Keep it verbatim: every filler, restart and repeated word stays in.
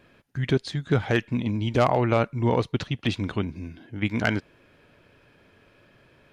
Güterzüge halten in Niederaula nur aus betrieblichen Gründen, wegen eines